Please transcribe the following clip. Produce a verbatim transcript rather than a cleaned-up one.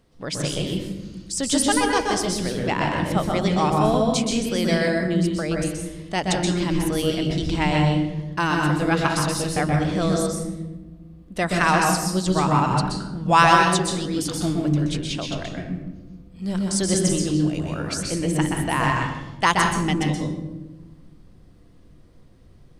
we're safe. safe. So just so when I thought this was really bad and felt really awful, two days later, news breaks that Dorit Kemsley and P K um, from the Real Housewives of Beverly Hills, their house was robbed while Dorit was home with her two children. No. So this is even way worse in the sense that that's mental